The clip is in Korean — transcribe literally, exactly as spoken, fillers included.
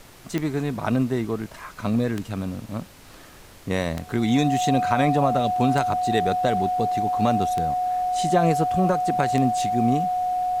집이 굉장히 많은데 이거를 다 강매를 이렇게 하면은 어? 예. 그리고 이은주 씨는 가맹점 하다가 본사 갑질에 몇 달 못 버티고 그만뒀어요. 시장에서 통닭집 하시는 지금이